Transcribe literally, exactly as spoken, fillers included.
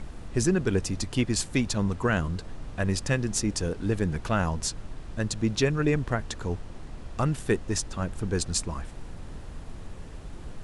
His inability to keep his feet on the ground and his tendency to live in the clouds and to be generally impractical unfit this type for business life.